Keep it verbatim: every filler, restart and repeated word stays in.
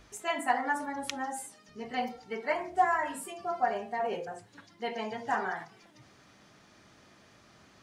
Salen más o menos unas de treinta y cinco a cuarenta arepas, depende del tamaño.